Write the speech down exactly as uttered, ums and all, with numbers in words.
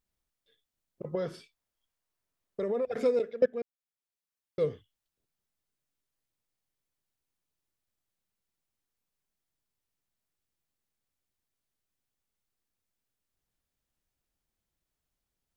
No, pues, pero bueno, Alexander, ¿qué me cuentas?